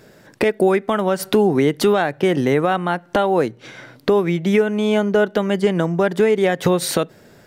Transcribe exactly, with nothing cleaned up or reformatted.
કે કોઈ પણ વસ્તુ વેચવા કે લેવા માગતા હોય તો વિડીયોની અંદર તમે જે નંબર જોઈ રહ્યા છો